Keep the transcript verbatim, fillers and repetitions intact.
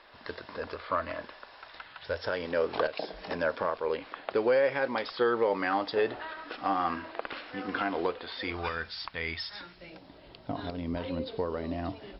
at the, at the front end. So that's how you know that that's in there properly. The way I had my servo mounted, um, you can kind of look to see where it's spaced. I don't have any measurements for it right now.